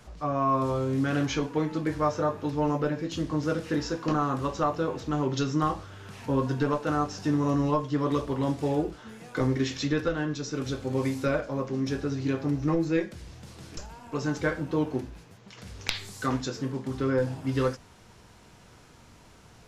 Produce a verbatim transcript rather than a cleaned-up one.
Jménem Showpointu bych vás rád pozval na benefiční koncert, který se koná dvacátého osmého března od devatenáct hodin v divadle Pod lampou, kam když přijdete, nejen, že se dobře pobavíte, ale pomůžete zvířatům v nouzi v plzeňské Útolku, kam přesně poputově výdělek